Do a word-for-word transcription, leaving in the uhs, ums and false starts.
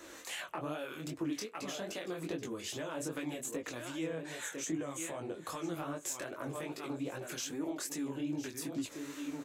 Aber die Politik, die scheint ja immer wieder durch, ne? Also wenn jetzt der Klavierschüler von Konrad dann anfängt, irgendwie an Verschwörungstheorien bezüglich